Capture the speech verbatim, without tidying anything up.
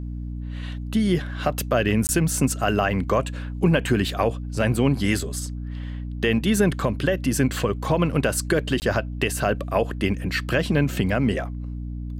Die hat bei den Simpsons allein Gott und natürlich auch sein Sohn Jesus. Denn die sind komplett, die sind vollkommen und das Göttliche hat deshalb auch den entsprechenden Finger mehr.